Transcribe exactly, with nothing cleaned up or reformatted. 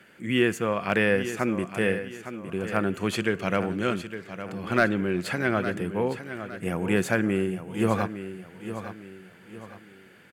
위에서 아래 산 밑에 우리가 사는 도시를 바라보면 또 하나님을 찬양하게 되고, 야, 우리의 삶이 이와 같